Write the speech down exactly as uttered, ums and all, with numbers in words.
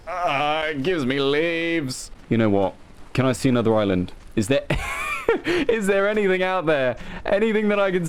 Ah, it gives me leaves. You know what? Can I see another island? Is there... Is there anything out there? Anything that I can